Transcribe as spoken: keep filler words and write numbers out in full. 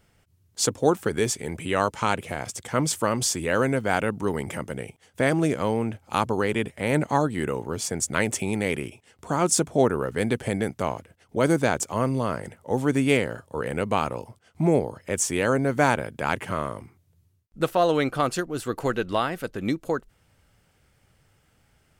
Support for this N P R podcast comes from Sierra Nevada Brewing Company, family-owned, operated, and argued over since nineteen eighty. Proud supporter of independent thought, whether that's online, over the air, or in a bottle. More at sierra nevada dot com. The following concert was recorded live at the Newport